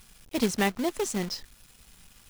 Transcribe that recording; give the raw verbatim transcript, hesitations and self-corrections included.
It is magnificent.